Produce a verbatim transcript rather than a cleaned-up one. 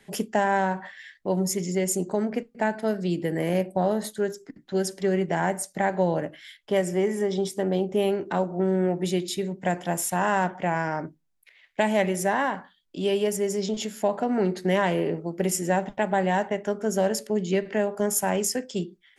que tá, vamos dizer assim, como que tá a tua vida, né? Quais as tuas, tuas prioridades para agora? Porque às vezes a gente também tem algum objetivo para traçar, para para realizar, e aí às vezes a gente foca muito, né? Ah, eu vou precisar trabalhar até tantas horas por dia para alcançar isso aqui.